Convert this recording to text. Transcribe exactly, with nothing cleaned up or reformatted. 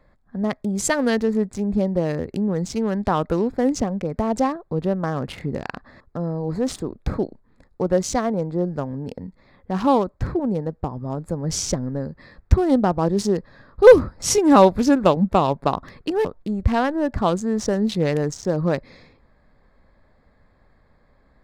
好，那以上呢就是今天的英文新闻导读分享给大家，我觉得蛮有趣的啦。嗯，我是属兔，我的下一年就是龙年，然后兔年的宝宝怎么想呢？兔年宝宝就是哦，幸好我不是龙宝宝，因为以台湾这个考试升学的社会，